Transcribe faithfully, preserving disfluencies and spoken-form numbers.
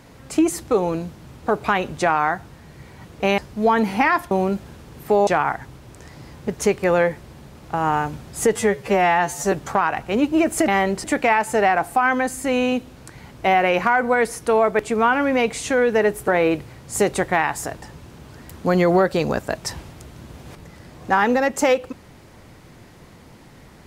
teaspoon per pint jar and one half spoon for jar. Particular uh, citric acid product. And you can get citric acid at a pharmacy, at a hardware store, but you want to make sure that it's grade citric acid when you're working with it. Now I'm going to take